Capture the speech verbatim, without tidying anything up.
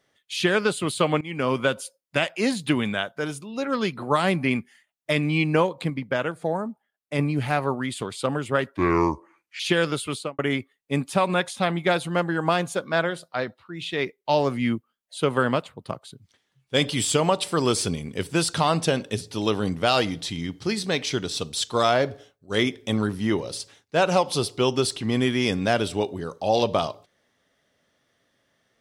Share this with someone you know that's that is doing that, that is literally grinding, and you know it can be better for them, and you have a resource. Summer's right there. Share this with somebody. Until next time, you guys remember your mindset matters. I appreciate all of you so very much. We'll talk soon. Thank you so much for listening. If this content is delivering value to you, please make sure to subscribe, rate, and review us. That helps us build this community, and that is what we are all about.